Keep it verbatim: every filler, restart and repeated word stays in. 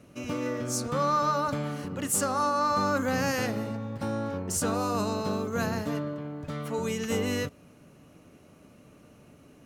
It's all, but it's alright, it's alright, for we live